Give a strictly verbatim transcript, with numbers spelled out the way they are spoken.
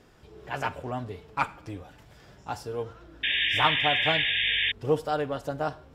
გაზაფხულამდე აქტივად. ასე რომ ზამთართან, დროსტარებასთან და